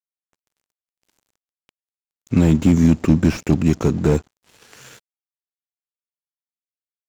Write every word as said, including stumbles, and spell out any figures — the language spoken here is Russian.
найди в ютубе что где когда